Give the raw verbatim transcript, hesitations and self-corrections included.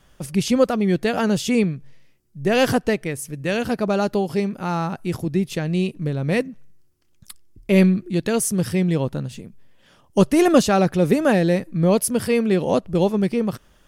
מפגישים אותם עם יותר אנשים דרך הטקס ודרך הקבלת אורחים הייחודית שאני מלמד, הם יותר שמחים לראות אנשים. אותי למשל, הכלבים האלה מאוד שמחים לראות ברוב המקרים